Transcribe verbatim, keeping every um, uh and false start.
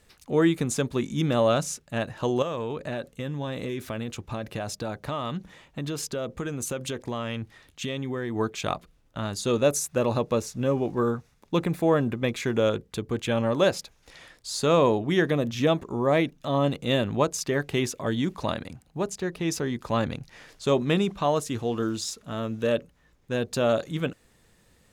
Or you can simply email us at hello at n y a financial podcast dot com and just uh, put in the subject line January Workshop. Uh, so that's that'll help us know what we're looking for and to make sure to, to put you on our list. So we are going to jump right on in. What staircase are you climbing? What staircase are you climbing? So many policyholders um, that that uh, even